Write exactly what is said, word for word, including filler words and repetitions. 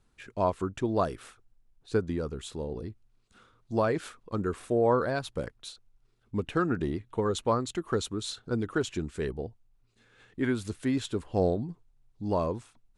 offered to life," said the other slowly. "Life under four aspects. Maternity corresponds to Christmas and the Christian fable. It is the feast of home, love,